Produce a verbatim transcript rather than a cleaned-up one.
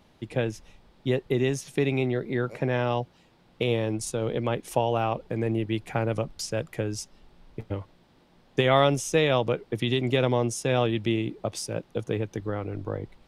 because it, it is fitting in your ear canal, and so it might fall out, and then you'd be kind of upset because, you know, they are on sale, but if you didn't get them on sale, you'd be upset if they hit the ground and break.